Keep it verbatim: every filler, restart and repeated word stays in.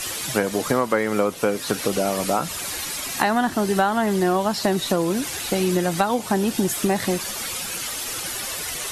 וברוכים הבאים לעוד פרק של תודה רבה. היום אנחנו דיברנו עם נאור השם שאול, שהיא מלווה רוחנית מוסמכת.